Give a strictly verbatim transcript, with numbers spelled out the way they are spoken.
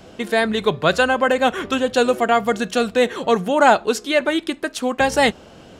Family को बचाना पड़ेगा। तो चलो फटाफट से चलते। और वो रहा उसकी यार भाई कितना छोटा सा है,